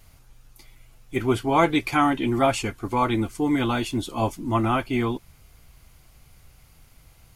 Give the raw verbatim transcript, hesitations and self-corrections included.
It was widely current in Russia, providing the formulations of monarchical